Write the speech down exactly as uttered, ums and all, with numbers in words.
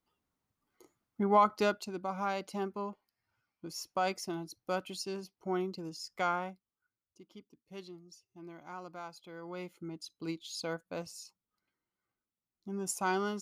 We walked up to the Baha'i temple with spikes on its buttresses pointing to the sky to keep the pigeons and their alabaster away from its bleached surface. In the silence,